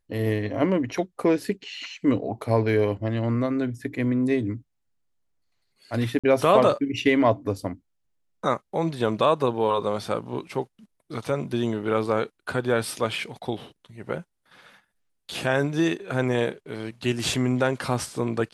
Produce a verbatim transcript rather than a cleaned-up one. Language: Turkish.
Ee, ama bir çok klasik mi o kalıyor? Hani ondan da bir tık emin değilim. Hani işte biraz Daha da farklı bir şey mi atlasam? ha, onu diyeceğim. Daha da bu arada mesela bu çok zaten dediğim gibi biraz daha kariyer slash okul gibi. Kendi hani e, gelişiminden kastındaki